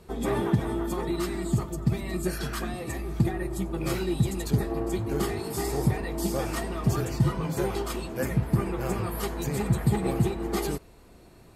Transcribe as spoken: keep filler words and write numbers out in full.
Gotta keep a million in the cut to beat the case. Gotta keep a man on the from the fifty to the